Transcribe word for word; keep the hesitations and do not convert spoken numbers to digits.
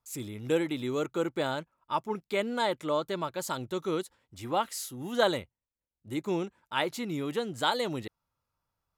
Cylinder deliver करप्यान आपूण केन्ना येतलो तें म्हाका सांगतकच जीवाक सूss जालें. देखून आयचें नियोजन जालें म्हजें.